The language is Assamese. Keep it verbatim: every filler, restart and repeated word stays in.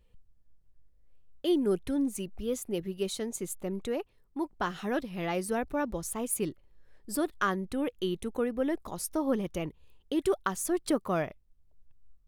এই নতুন জি পি এছ নেভিগেশ্যন ছিষ্টেমটোৱে মোক পাহাৰত হেৰাই যোৱাৰ পৰা বচাইছিল য'ত আনটোৰ এইটো কৰিবলৈ কষ্ট হ'লহেঁতেন। এইটো আশ্চৰ্যকৰ!